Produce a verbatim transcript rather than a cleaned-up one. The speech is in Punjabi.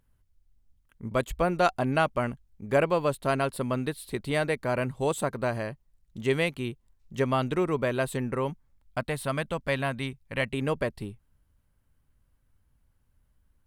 ਬਚਪਨ ਦਾ ਅੰਨ੍ਹਾਪਣ ਗਰਭ ਅਵਸਥਾ ਨਾਲ ਸੰਬੰਧਿਤ ਸਥਿਤੀਆਂ ਦੇ ਕਾਰਨ ਹੋ ਸਕਦਾ ਹੈ, ਜਿਵੇਂ ਕਿ ਜਮਾਂਦਰੂ ਰੁਬੈਲਾ ਸਿੰਡਰੋਮ ਅਤੇ ਸਮੇਂ ਤੋਂ ਪਹਿਲਾਂ ਦੀ ਰੈਟੀਨੋਪੈਥੀ।